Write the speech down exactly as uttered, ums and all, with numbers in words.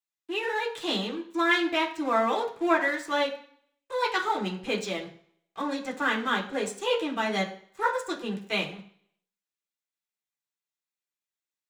Here I came, flying back to our old quarters like like a homing pigeon, only to find my place taken by that frost-looking thing.